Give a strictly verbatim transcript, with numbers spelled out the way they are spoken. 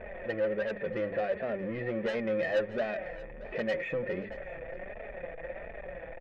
thing over the headset the entire time, using gaming as that connection piece.